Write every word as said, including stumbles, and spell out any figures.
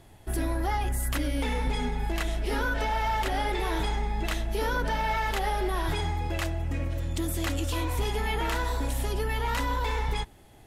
Don't waste it. You better not. You better not. Don't say you can't figure it out. Figure it out.